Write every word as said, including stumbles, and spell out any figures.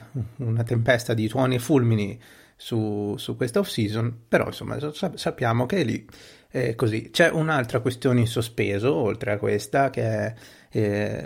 una tempesta di tuoni e fulmini su, su questa off-season, però insomma sappiamo che è lì. Eh, così. C'è un'altra questione in sospeso oltre a questa, che è eh,